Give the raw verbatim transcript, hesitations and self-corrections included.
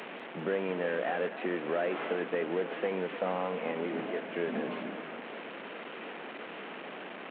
bringing their attitude right so that they would sing the song and we would get through this.